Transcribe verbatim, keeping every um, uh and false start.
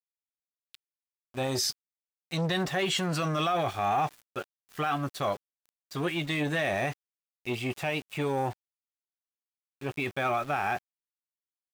there's indentations on the lower half, but flat on the top. So what you do there is you take your, look at your belt like that,